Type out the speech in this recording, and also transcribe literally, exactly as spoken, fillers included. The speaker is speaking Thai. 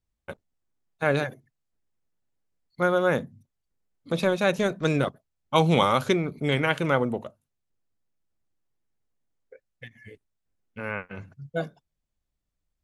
ใช่ใช่ไม่ไม่ไม่ไม่ใช่ไม่ใช่ที่มันแบบเอาหัวขึ้นเงยหน้าขึ้นมาบนบกอ่ะอ่า